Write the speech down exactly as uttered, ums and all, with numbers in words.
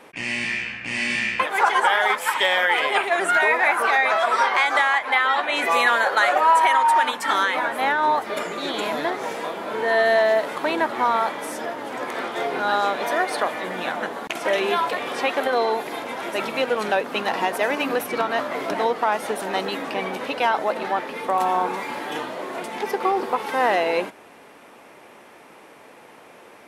Which is very scary. It was very, very scary. And uh, Naomi's been on it like ten or twenty times. We are now in the Queen of Hearts. Uh, it's a restaurant in here. So you get, take a little, they give you a little note thing that has everything listed on it with all the prices, and then you can pick out what you want from, what's it called? A buffet.